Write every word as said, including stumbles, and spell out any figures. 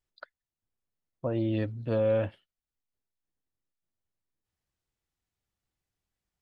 طيب، آه،